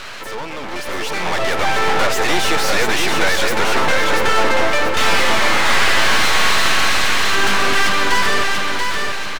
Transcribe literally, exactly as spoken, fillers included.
Выставочным макетом. До встречи в следующем дайджесте.